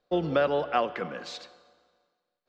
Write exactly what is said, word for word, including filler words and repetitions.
Metal Alchemist.